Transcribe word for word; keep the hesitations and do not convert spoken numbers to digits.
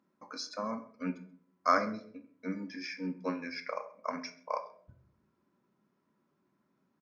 Pakistan und einigen indischen Bundesstaaten ansprach.